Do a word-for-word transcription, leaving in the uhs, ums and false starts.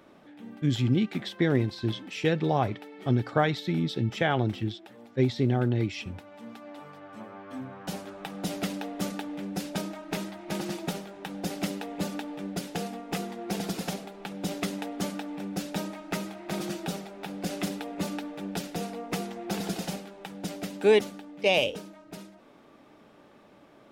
whose unique experiences shed light on the crises and challenges facing our nation. Good day.